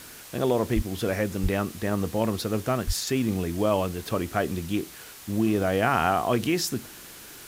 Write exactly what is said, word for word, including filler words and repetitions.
I think a lot of people sort of had them down down the bottom, so they've done exceedingly well under Toddy Payten to get where they are. I guess the